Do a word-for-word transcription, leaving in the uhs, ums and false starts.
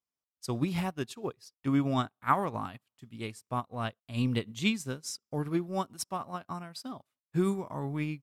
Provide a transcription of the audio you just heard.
So we have the choice. Do we want our life to be a spotlight aimed at Jesus, or do we want the spotlight on ourselves? Who are we